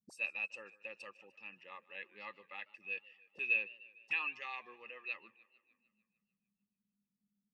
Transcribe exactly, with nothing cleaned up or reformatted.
that that's our that's our full time job, right? We all go back to the to the town job or whatever that we're